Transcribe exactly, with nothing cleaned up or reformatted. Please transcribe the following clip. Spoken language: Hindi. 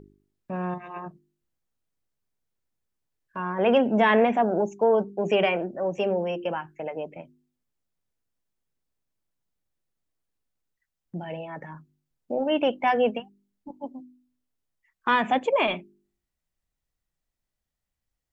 हाँ हाँ, लेकिन जानने सब उसको उसी टाइम उसी मूवी के बाद से लगे थे। बढ़िया था। मूवी ठीक ठाक ही थी। हाँ सच में।